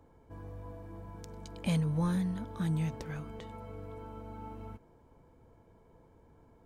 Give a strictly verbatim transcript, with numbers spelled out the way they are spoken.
and one on your throat.